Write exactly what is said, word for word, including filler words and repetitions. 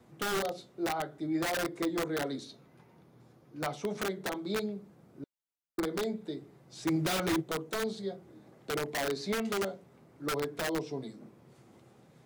todas las actividades que ellos realizan. Las sufren también simplemente sin darle importancia, pero padeciéndola los Estados Unidos.